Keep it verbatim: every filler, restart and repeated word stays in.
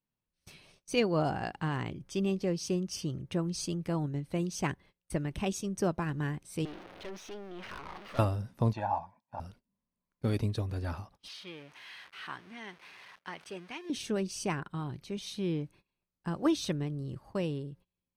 所以我啊、呃，今天就先请忠心跟我们分享怎么开心做爸妈。所以忠心你好。呃，凤姐好，呃，各位听众大家好。是，好，那啊、呃，简单的说一下啊、呃，就是啊、呃，为什么你会